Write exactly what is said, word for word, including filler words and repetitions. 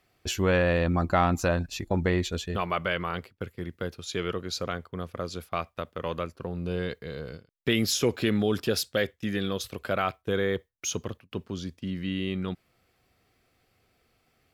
le sue mancanze, si compensa, sì. No, vabbè, ma anche perché, ripeto, sì, è vero che sarà anche una frase fatta, però d'altronde eh, penso che molti aspetti del nostro carattere, soprattutto positivi, non